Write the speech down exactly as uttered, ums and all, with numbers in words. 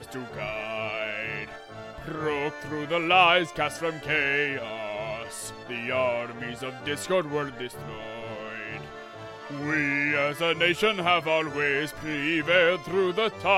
to guide. Broke through the lies cast from chaos. The armies of discord were destroyed. We as a nation have always prevailed through the time.